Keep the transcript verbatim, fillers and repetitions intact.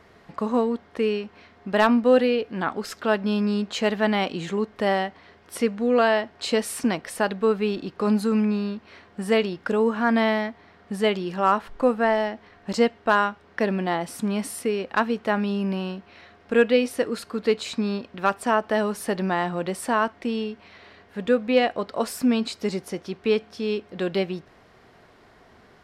kohouty, brambory na uskladnění, červené i žluté, cibule, česnek sadbový i konzumní, zelí krouhané, zelí hlávkové, řepa, krmné směsi a vitamíny. Prodej se uskuteční dvacátého sedmého desátého v době od osm čtyřicet pět do devíti.